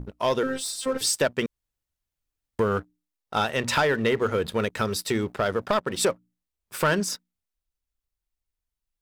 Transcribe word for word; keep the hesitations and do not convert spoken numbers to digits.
others sort of stepping over uh, entire neighborhoods when it comes to private property. So, friends,